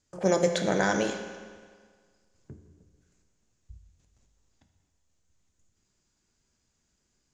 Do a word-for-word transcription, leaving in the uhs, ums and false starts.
qualcuno che tu non ami.